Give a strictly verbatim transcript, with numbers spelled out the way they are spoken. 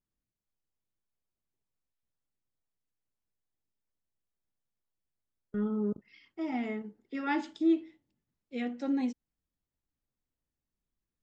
Hum, é, eu acho que eu tô na